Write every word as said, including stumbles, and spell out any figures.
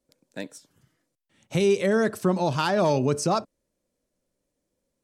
Thanks. Hey, Eric from Ohio. What's up?